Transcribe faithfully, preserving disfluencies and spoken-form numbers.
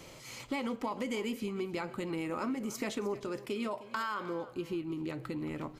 Lei non può vedere i film in bianco e nero. A me dispiace molto perché io amo i film in bianco e nero,